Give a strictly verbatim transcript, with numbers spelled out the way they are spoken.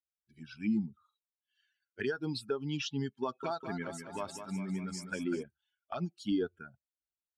движимых. Рядом с давнишними плакатами, распластанными на столе, анкета.